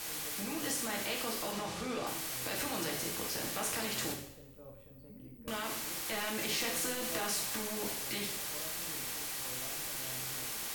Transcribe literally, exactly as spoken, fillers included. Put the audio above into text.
Nun ist mein A C O S auch noch höher, bei fünfundsechzig Prozent. Was kann ich tun? Na, ähm, ich schätze, dass du dich